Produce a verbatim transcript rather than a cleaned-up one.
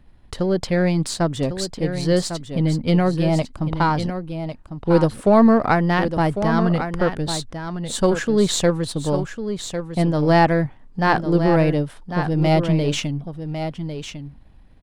utilitarian subjects utilitarian exist subjects in an inorganic composite, in an inorganic composite, where the former are not by dominant are purpose not by dominant socially, purpose serviceable, socially serviceable, and the latter not the liberative latter, not of, imagination. of imagination.